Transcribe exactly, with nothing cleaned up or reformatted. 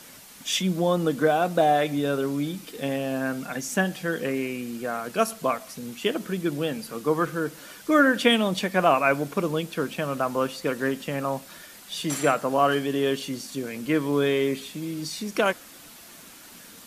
She won the grab bag the other week, and I sent her a uh, Gust Box, and she had a pretty good win. So go over to her, go over to her channel and check it out. I will put a link to her channel down below. She's got a great channel. She's got the lottery videos. She's doing giveaways. She's she's got